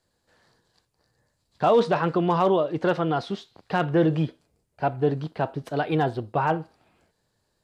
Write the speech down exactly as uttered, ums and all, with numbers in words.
كاوس دحنكم مهارو يترف الناس كاب درجي كاب درجي كاب تطلعينا زبحال